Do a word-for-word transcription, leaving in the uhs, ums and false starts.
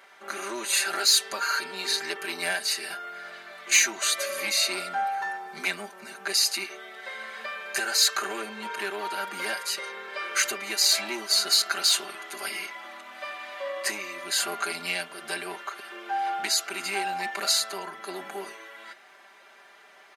Грудь распахнись для принятия чувств весенних, минутных гостей. Ты раскрой мне, природа, объятия, чтоб я слился с красою твоей. Ты, высокое небо, далекое, беспредельный простор голубой,